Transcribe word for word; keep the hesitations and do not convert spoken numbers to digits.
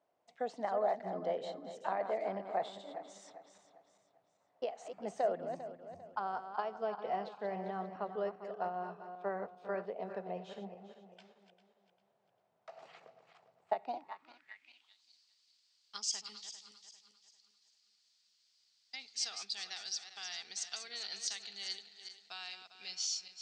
Personnel recommendations. Are there any questions? Yes, Miz Oden. Uh, I'd like to ask for a non-public uh, for further information. Second? I'll second. Okay, so I'm sorry, that was by Miz Oden and seconded by Miz